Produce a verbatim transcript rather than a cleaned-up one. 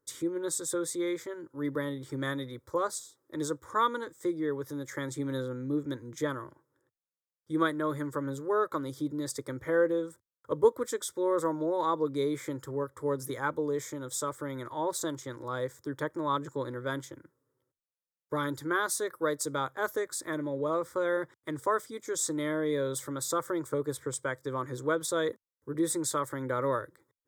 Humanist Association, rebranded Humanity Plus, and is a prominent figure within the transhumanism movement in general. You might know him from his work on the Hedonistic Imperative, a book which explores our moral obligation to work towards the abolition of suffering in all sentient life through technological intervention. Brian Tomasic writes about ethics, animal welfare, and far future scenarios from a suffering-focused perspective on his website, reducing suffering dot org.